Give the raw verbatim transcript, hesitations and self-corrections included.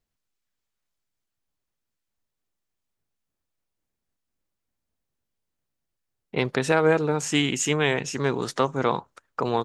Empecé a verlo, sí, sí me, sí me gustó, pero como